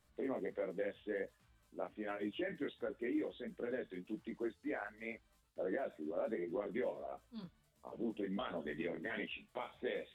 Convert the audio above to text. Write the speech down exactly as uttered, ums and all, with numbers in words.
prima che perdesse la finale di Champions, perché io ho sempre detto in tutti questi anni, ragazzi, guardate che Guardiola mm. ha avuto in mano degli organici pazzeschi,